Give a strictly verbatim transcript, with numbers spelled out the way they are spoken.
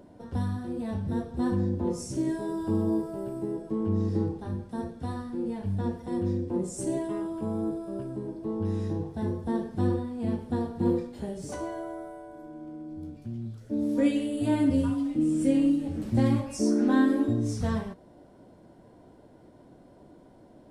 Papa, ya papa, monsieur. Papa, ya papa, monsieur. Papa, ya papa, monsieur. Free and easy, that's my style.